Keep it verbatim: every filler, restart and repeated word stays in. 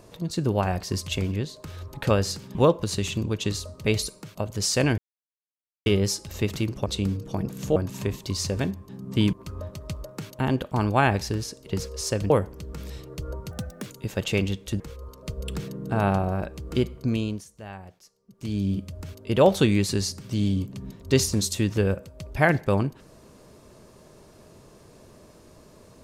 you can see the y-axis changes because world position, which is based off the center, is fifteen point four and fifty-seven. The and on y-axis it is seventy-four. If I change it to, uh, it means that the it also uses the distance to the parent bone.